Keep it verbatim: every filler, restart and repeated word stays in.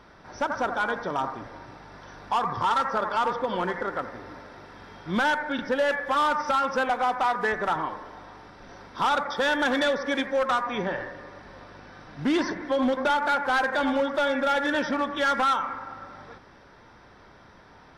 सब सरकारें चलाती हैं और भारत सरकार उसको मॉनिटर करती है। मैं पिछले पांच साल से लगातार देख रहा हूं, हर छह महीने उसकी रिपोर्ट आती है। बीस मुद्दा का कार्यक्रम मूलतः इंदिरा जी ने शुरू किया था।